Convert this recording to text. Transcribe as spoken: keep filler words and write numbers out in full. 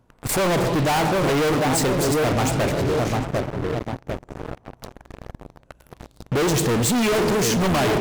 Foi uma oportunidade para eu conhecer-vos e estar mais perto dele. Dois extremos e outros no meio.